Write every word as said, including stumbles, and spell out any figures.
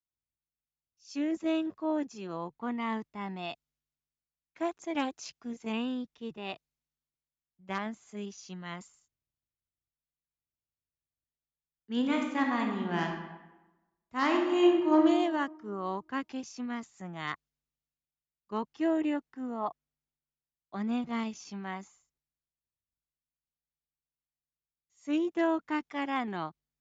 修繕工事を行うため、桂地区全域で断水します。皆様には大変ご迷惑をおかけしますが、ご協力をお願いします。水道課からの